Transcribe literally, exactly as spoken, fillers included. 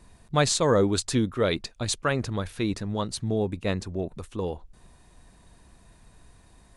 My sorrow was too great. I sprang to my feet and once more began to walk the floor.